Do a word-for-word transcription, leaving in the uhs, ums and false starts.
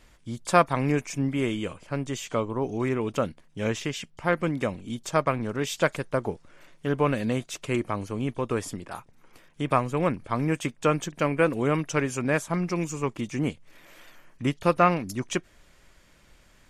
이 차 방류 준비에 이어 현지 시각으로 오일 오전 열 시 십팔 분경 이 차 방류를 시작했다고 일본 엔에이치케이 방송이 보도했습니다. 이 방송은 방류 직전 측정된 오염 처리수 내 삼중수소 기준이 리터당 육십